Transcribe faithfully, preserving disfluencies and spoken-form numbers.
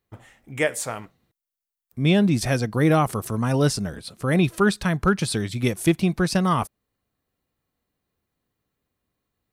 get some. MeUndies has a great offer for my listeners. For any first-time purchasers, you get fifteen percent off.